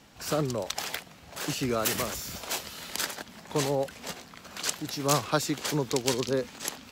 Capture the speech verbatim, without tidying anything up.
たくさんの石があります。この一番端っこのところで